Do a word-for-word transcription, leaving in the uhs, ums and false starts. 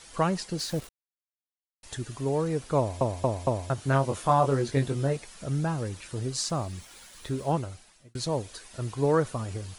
Christ is set to the glory of God, and now the Father is going to make a marriage for his Son to honor, exalt, and glorify him.